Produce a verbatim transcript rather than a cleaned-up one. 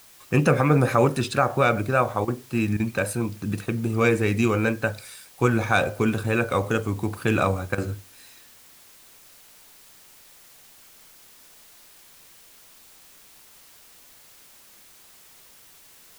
انت محمد ما حاولتش تلعب كوره قبل كده، او حاولت ان انت اساسا بتحب هوايه زي دي، ولا انت كل ح... كل خيالك او كده في ركوب خيل او هكذا؟